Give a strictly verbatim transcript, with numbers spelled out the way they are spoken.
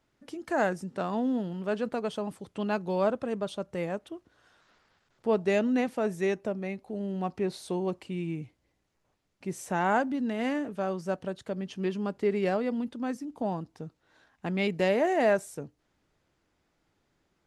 aqui em casa. Então, não vai adiantar eu gastar uma fortuna agora para rebaixar teto, podendo, né, fazer também com uma pessoa que, que sabe, né, vai usar praticamente o mesmo material e é muito mais em conta. A minha ideia é essa.